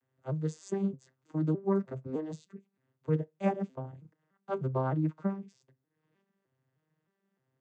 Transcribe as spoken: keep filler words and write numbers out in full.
of the saints for the work of ministry, for the edifying of the body of Christ.